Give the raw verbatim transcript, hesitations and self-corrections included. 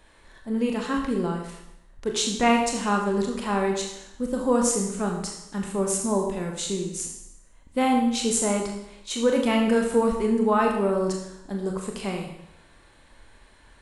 and lead a happy life, but she begged to have a little carriage with a horse in front and for a small pair of shoes. Then, she said, she would again go forth in the wide world and look for Kay.